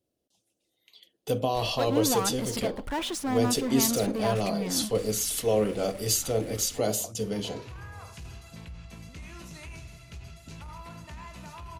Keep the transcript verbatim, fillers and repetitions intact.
The Bar Harbor Certificate went to Eastern Airlines for its Florida Eastern Express division.